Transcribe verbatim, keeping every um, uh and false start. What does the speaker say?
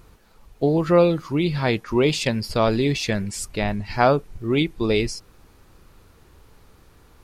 Oral rehydration solutions can help replace